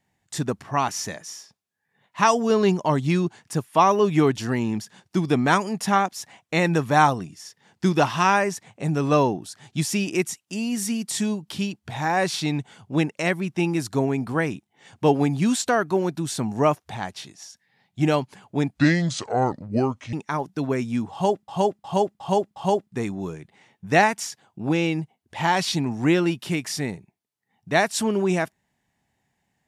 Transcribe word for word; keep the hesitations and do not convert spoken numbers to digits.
to the process? How willing are you to follow your dreams through the mountaintops and the valleys, through the highs and the lows? You see, it's easy to keep passion when everything is going great. But when you start going through some rough patches, you know, when things aren't working out the way you hope, hope, hope, hope, hope they would, that's when passion really kicks in. That's when we have